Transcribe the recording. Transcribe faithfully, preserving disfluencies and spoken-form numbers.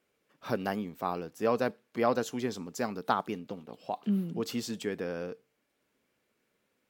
很难引发了。只要再不要再出现什么这样的大变动的话，嗯，我其实觉得